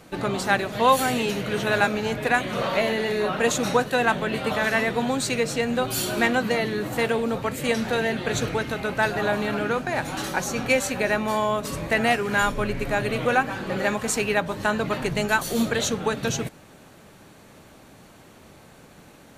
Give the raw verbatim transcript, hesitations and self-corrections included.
El comisario Hogan e incluso de la ministra, el presupuesto de la política agraria común sigue siendo menos del cero coma uno por ciento del presupuesto total de la Unión Europea. Así que si queremos tener una política agrícola tendremos que seguir apostando porque tenga un presupuesto suficiente.